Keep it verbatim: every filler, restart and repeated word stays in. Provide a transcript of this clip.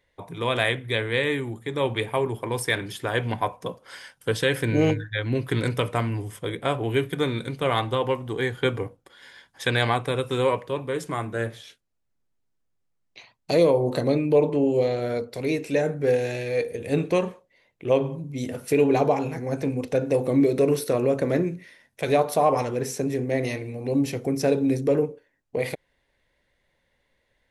اللي هو لعيب جراي وكده وبيحاولوا خلاص، يعني مش لعيب محطة. فشايف ان امم. ممكن الانتر تعمل مفاجأة، وغير كده ان الانتر عندها برضو ايه خبرة، عشان هي معاها ثلاثة دوري ابطال، باريس ما عندهاش. ايوه، وكمان برضو آه، طريقه لعب آه، الانتر، اللي هو بيقفلوا بيلعبوا على الهجمات المرتده وكمان بيقدروا يستغلوها كمان. فدي هتصعب على باريس سان جيرمان، يعني الموضوع مش هيكون سهل بالنسبه له.